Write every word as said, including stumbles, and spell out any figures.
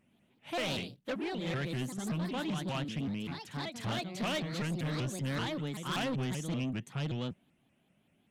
Hey, the real lyric is somebody's watching me. Tut, tut, tut, gentle listener. I was, I was singing the title of